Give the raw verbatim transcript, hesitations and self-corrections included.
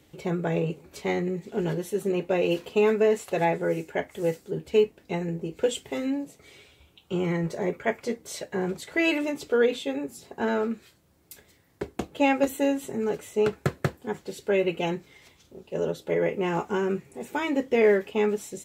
ten by ten, oh no, this is an eight by eight canvas that I've already prepped with blue tape and the push pins. And I prepped it, um, it's Creative Inspirations um, canvases. And let's see, I have to spray it again. Get a little spray right now. Um, I find that their canvases